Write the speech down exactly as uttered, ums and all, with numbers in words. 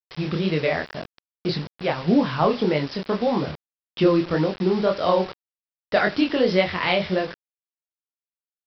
hybride werken. Is, ja, hoe houd je mensen verbonden? Joey Pernot noemt dat ook. De artikelen zeggen eigenlijk,